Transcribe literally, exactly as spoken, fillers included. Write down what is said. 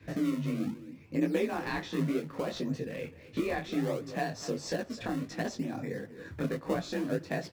And it may not actually be a question today. He actually wrote tests, so Seth is trying to test me out here. But the question or test